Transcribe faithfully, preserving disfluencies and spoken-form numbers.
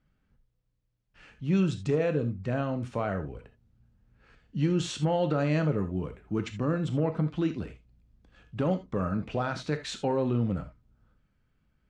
Use dead and down firewood. Use small diameter wood, which burns more completely. Don't burn plastics or aluminum.